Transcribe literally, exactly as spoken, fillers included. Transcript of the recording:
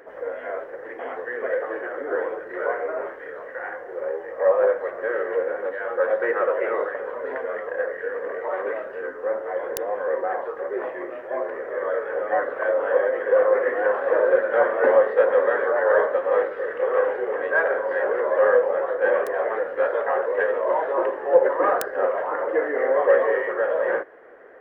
Well, that would do. That's made out of fuel. Said November first, the most